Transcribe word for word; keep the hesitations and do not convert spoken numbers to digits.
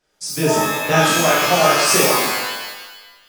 Visit, that's why cars sit.